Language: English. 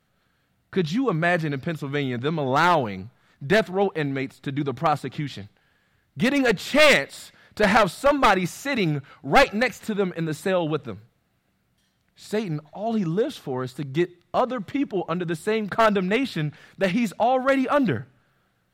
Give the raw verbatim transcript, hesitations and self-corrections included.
Could you imagine in Pennsylvania them allowing death row inmates to do the prosecution, getting a chance to have somebody sitting right next to them in the cell with them? Satan, all he lives for is to get other people under the same condemnation that he's already under.